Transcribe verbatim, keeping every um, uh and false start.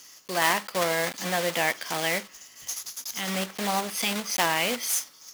black or another dark color and make them all the same size.